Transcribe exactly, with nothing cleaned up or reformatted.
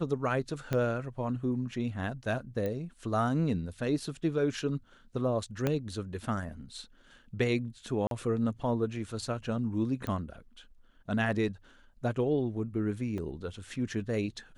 to the right of her upon whom she had that day flung in the face of devotion the last dregs of defiance, begged to offer an apology for such unruly conduct, and added that all would be revealed at a future date